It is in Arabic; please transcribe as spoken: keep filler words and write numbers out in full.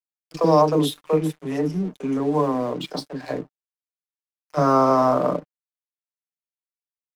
طبعًا عدم الاستقرار الإجتماعي اللي هو مش أحسن حاجة. ف